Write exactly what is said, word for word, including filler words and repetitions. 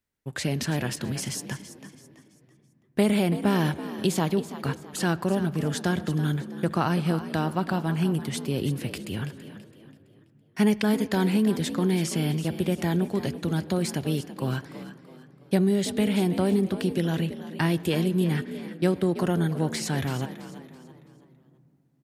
sairastumisesta. Perheen pää, isä Jukka, saa koronavirustartunnan, joka aiheuttaa vakavan hengitystieinfektion. Hänet laitetaan hengityskoneeseen ja pidetään nukutettuna toista viikkoa, ja myös perheen toinen tukipilari, äiti eli minä, joutuu koronan vuoksi sairaalaan.